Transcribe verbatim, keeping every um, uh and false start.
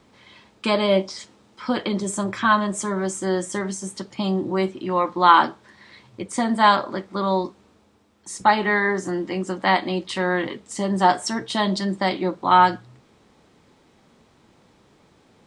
get it put into some common services, services to ping with your blog. It sends out like little spiders and things of that nature. It sends out search engines that your blog